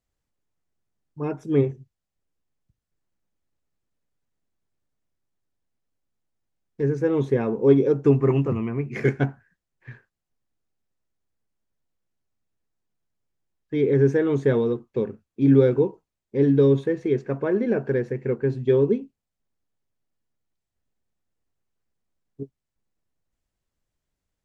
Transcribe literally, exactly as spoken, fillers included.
Matt Smith. Ese es enunciado. Oye, tú preguntándome a mí. Sí, ese es el onceavo doctor. Y luego el doce sí es Capaldi, la trece creo que es Jodie.